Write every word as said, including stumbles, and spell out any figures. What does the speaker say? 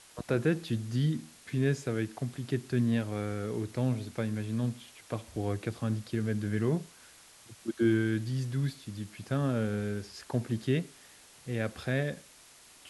Dans ta tête, tu te dis: «Punaise, ça va être compliqué de tenir, heu, autant». Je sais pas, imaginons tu tu pars pour, heu, quatre-vingt-dix kilomètres de vélo. Au bout de dix douze, tu dis: «Putain, heu, c'est compliqué» et après